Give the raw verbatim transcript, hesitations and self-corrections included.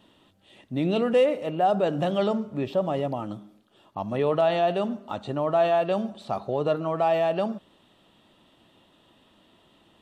നിങ്ങളുടെ എല്ലാ ബന്ധങ്ങളും വിഷമയമാണ്. അമ്മയോടായാലും അച്ഛനോടായാലും സഹോദരനോടായാലും